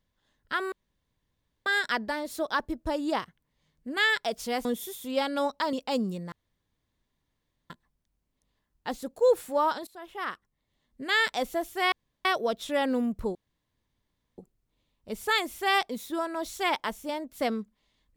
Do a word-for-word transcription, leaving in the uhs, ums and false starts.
ama adan so apepa yi a, na ɛkyerɛ sɛ nsusuiɛ no ani anyina. Asukuufoɔ nsɔhwɛ a na ɛsɛ sɛ wɔkyerɛ no mpo, ɛsiane sɛ nsuo no hyɛɛ aseɛ ntɛm